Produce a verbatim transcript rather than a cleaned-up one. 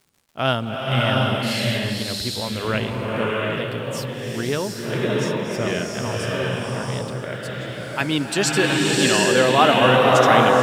Um, and, and, you know, people on the right think it's real, I guess. So, yeah. And also are anti-vaxxers. I mean, just to, you know, there are a lot of articles trying to